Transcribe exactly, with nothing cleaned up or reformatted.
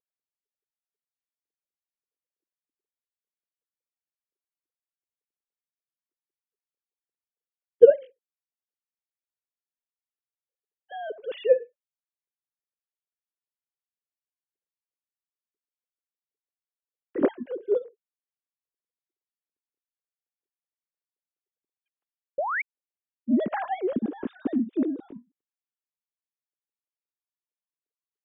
对，呃，不是，两个字，你的答案真的很近了。